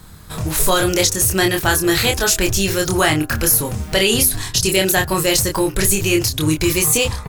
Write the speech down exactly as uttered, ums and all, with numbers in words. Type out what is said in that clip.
O fórum desta semana faz uma retrospectiva do ano que passou. Para isso, estivemos à conversa com o presidente do I P V C,